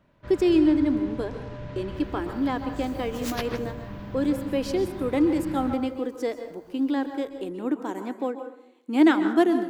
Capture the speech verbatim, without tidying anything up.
ചെയ്യുന്നതിന് മുമ്പ് എനിക്ക് പണം ലാഭിക്കാൻ കഴിയുമായിരുന്ന ഒരു സ്പെഷ്യൽ സ്റ്റുഡൻറ് ഡിസ്കൗണ്ടിനെ കുറിച്ച് ബുക്കിംഗ് ക്ലർക്ക് എന്നോട് പറഞ്ഞപ്പോൾ ഞാൻ അമ്പരന്നു.